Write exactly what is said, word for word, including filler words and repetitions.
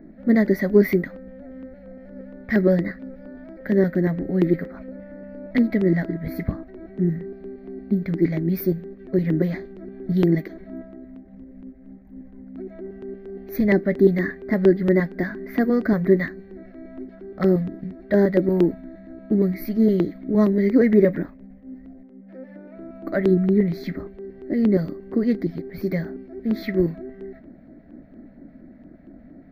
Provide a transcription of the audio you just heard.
muna ta sa goosindo tabana kana kana bu oiri gaba ai tabla laklibasi ba um nintugi lamising oiramba yai yenglaga Senapatina tabulgi manakta sabol kamduna um tadabu umangsigi wangmalagi oibirabro kari miyuni sibo aina ko yetigi pasida ai sibo